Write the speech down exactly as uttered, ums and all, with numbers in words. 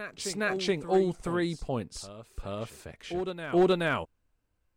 Snatching, Snatching all three, all three points. points. Perfection. Perfection. Order now. Order now.